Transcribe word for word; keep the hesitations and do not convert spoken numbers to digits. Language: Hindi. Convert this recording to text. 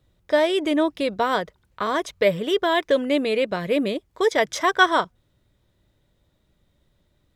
कई दिनों के बाद आज पहली बार तुमने मेरे बारे में कुछ अच्छा कहा।